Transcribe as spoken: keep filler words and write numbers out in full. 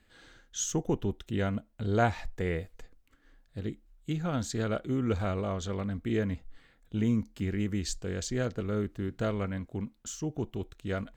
Sukututkijan lähteet. Eli ihan siellä ylhäällä on sellainen pieni linkkirivistö ja sieltä löytyy tällainen kuin Sukututkijan